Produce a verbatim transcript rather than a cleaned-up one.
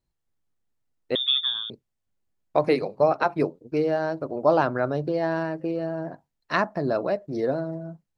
Có khi cũng có áp dụng cái, ờ, cũng có làm ra mấy cái ờ, cái ờ, app hay là web gì đó